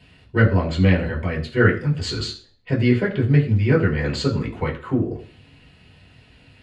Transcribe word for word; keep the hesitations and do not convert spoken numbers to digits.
Reblong's manner, by its very emphasis, had the effect of making the other man suddenly quite cool.